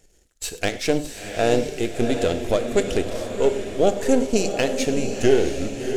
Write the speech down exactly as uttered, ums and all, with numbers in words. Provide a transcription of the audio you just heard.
to action, and it can be done quite quickly. But what can he actually do